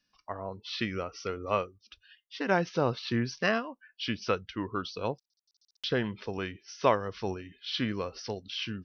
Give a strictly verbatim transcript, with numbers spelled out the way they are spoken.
Our Aunt Sheila so loved. Should I sell shoes now? She said to herself. Shamefully, sorrowfully, Sheila sold shoes.